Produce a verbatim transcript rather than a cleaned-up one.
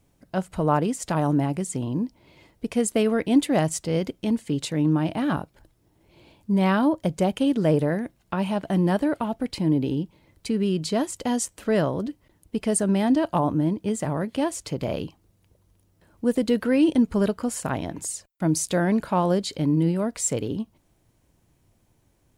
of Pilates Style magazine because they were interested in featuring my app. Now, a decade later, I have another opportunity to be just as thrilled because Amanda Altman is our guest today. With a degree in political science from Stern College in New York City,